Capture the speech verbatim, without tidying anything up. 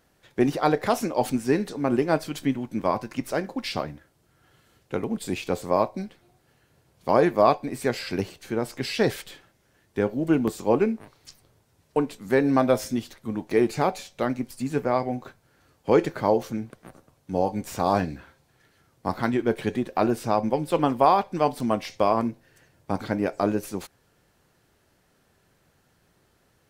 Wenn nicht alle Kassen offen sind und man länger als fünf Minuten wartet, gibt es einen Gutschein. Da lohnt sich das Warten, weil Warten ist ja schlecht für das Geschäft. Der Rubel muss rollen und wenn man das nicht genug Geld hat, dann gibt es diese Werbung, heute kaufen, morgen zahlen. Man kann hier über Kredit alles haben. Warum soll man warten, warum soll man sparen? Man kann hier alles so